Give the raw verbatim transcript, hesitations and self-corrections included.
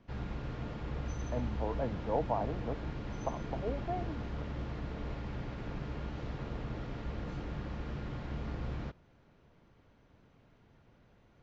And, and Joe Biden just stopped the whole thing.